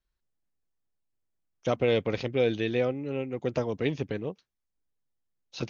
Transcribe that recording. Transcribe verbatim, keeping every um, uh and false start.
Claro, pero por ejemplo, el de León no, no cuenta como príncipe, ¿no? O sea,